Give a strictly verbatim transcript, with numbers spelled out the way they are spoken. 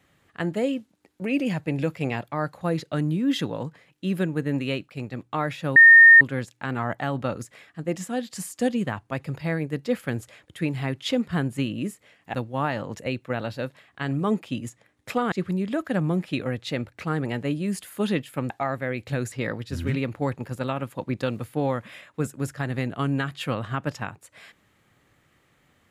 And they really have been looking at are quite unusual, even within the ape kingdom, our shoulders and our elbows. And they decided to study that by comparing the difference between how chimpanzees, the wild ape relative, and monkeys climb. When you look at a monkey or a chimp climbing, and they used footage from Are Very Close Here, which is really important because a lot of what we'd done before was, was kind of in unnatural habitats.